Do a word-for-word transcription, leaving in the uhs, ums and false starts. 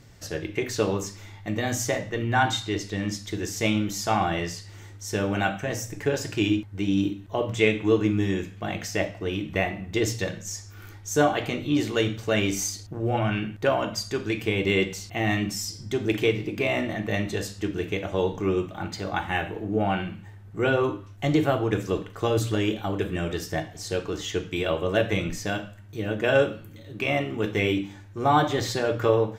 thirty pixels, and then I set the nudge distance to the same size. So when I press the cursor key, the object will be moved by exactly that distance. So I can easily place one dot, duplicate it, and duplicate it again, and then just duplicate a whole group until I have one row. And if I would have looked closely, I would have noticed that the circles should be overlapping. So here I go again with a larger circle,